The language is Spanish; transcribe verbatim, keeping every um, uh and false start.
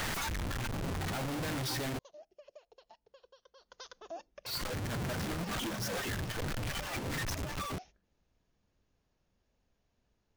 abundan océanos.